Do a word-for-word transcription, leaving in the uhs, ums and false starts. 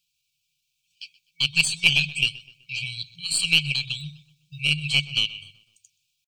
Après ce périple, genre une semaine au Liban, même Vietnam.